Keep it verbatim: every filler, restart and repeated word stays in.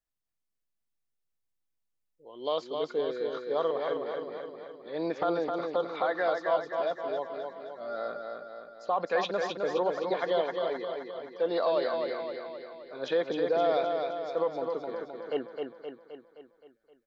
والله يا صديقي اختيار حلو حلو لان فعلا انت اخترت حاجه صعب تلاقيها في الواقع. آه، صعب تعيش نفس التجربه في اي حاجه واقعيه، بالتالي اه يعني انا شايف ان ده سبب منطقي. حلو حلو حلو حلو.